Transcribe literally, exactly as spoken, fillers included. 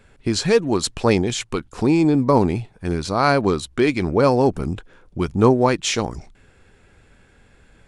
His head was plainish but clean and bony, and his eye was big and well opened, with no white showing.